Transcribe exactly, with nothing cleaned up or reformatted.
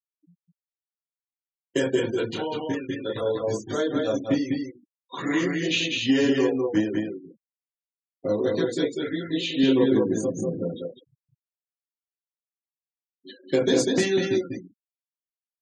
And then the tall building that I was describing as being greenish yellow building. Uh, we can say it's a greenish yellow building, something like that. And this building